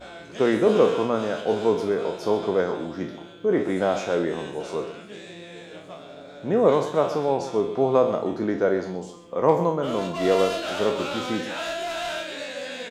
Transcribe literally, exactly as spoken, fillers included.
ktorý dobro konania odvodzuje od celkového úžitku, ktorý prinášajú jeho dôsledky. Mill rozpracoval svoj pohľad na utilitarizmus v rovnomennom diele z roku tisíc